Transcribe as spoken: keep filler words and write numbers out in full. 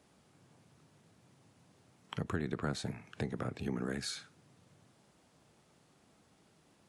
are pretty depressing. Think about the human race.